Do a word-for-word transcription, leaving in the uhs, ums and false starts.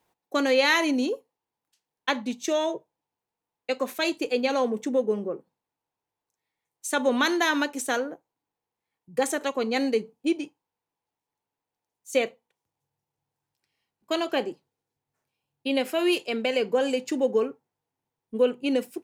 kono yaari ni addi coow e ko fayti e ñalawma cubagol ngol sabu manda Macky Sall gasata ko ñande ɗiɗi seet kono kadi ina fawi e mbele golle cubagol ngol ina